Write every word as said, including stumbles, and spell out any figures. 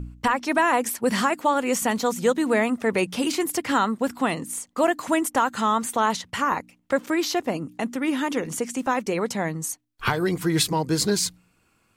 Pack your bags with high-quality essentials you'll be wearing for vacations to come with Quince. Go to quince.com slash pack for free shipping and three sixty-five day returns. Hiring for your small business?